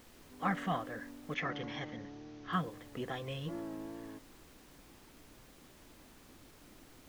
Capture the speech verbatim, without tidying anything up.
Our Father, which art in heaven, hallowed be thy name.